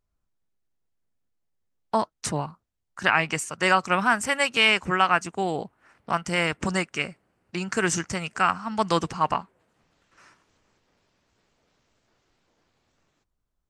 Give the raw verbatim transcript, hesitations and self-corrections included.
어, 좋아. 그래, 알겠어. 내가 그럼 한 세네 개 골라가지고 너한테 보낼게. 링크를 줄 테니까 한번 너도 봐봐.